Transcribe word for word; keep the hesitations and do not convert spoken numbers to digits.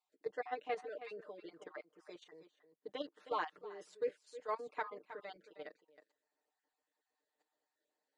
The drag has not been called into requisition. The deep flood, with a swift, strong current preventing it.